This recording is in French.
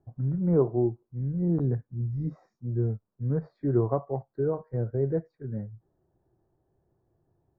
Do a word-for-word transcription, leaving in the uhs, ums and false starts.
Numéro mille dix de Monsieur le rapporteur est rédactionnel.